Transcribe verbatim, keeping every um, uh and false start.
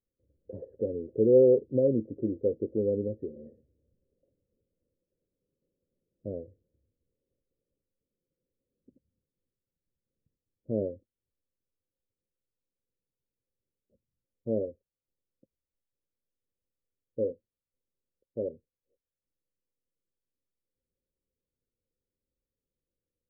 確かに、それを毎日繰り返すとそうなりますよね。はい。はい。はい。はい。はい。